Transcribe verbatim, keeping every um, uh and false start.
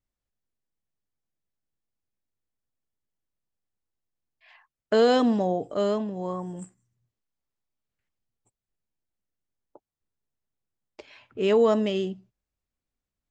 Amo, amo, amo. Eu amei.